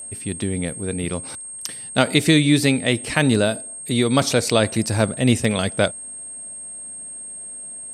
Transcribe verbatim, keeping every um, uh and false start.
if you're doing it with a needle. Now, if you're using a cannula, you're much less likely to have anything like that.